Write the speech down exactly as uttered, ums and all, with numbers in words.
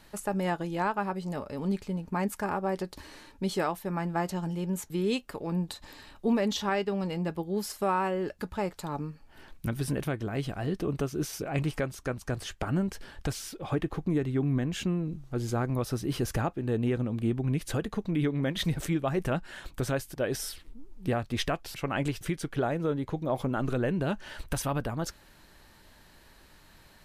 Da mehrere Jahre habe ich in der Uniklinik Mainz gearbeitet, mich ja auch für meinen weiteren Lebensweg und Umentscheidungen in der Berufswahl geprägt haben. Wir sind etwa gleich alt und das ist eigentlich ganz, ganz, ganz spannend, dass heute gucken ja die jungen Menschen, weil sie sagen, was weiß ich, es gab in der näheren Umgebung nichts. Heute gucken die jungen Menschen ja viel weiter. Das heißt, da ist ja die Stadt schon eigentlich viel zu klein, sondern die gucken auch in andere Länder. Das war aber damals